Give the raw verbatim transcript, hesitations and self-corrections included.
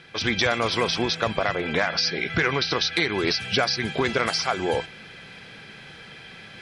Los villanos los buscan para vengarse, pero nuestros héroes ya se encuentran a salvo.